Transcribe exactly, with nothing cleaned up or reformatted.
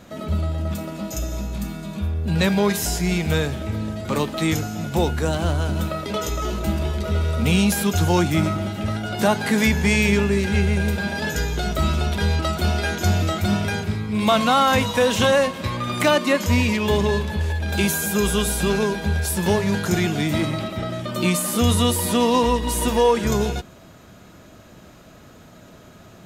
Nemoj, sine, protiv Boga, nisu tvoji takvi bili. Ma najteže kad je bilo, i suzu su svoju krili, i suzu su svoju